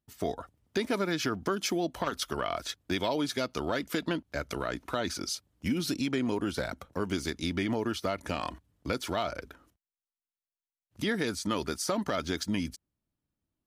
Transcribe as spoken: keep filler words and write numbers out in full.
Four, think of it as your virtual parts garage. They've always got the right fitment at the right prices. Use the eBay Motors app or visit ebay motors dot com. Let's ride. Gearheads know that some projects need